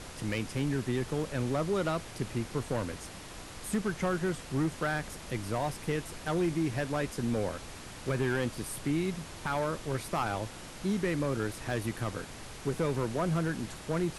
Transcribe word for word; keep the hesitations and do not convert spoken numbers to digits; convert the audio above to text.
to maintain your vehicle and level it up to peak performance. Superchargers, roof racks, exhaust kits, L E D headlights, and more. Whether you're into speed, power, or style, eBay Motors has you covered. With over one hundred twenty-two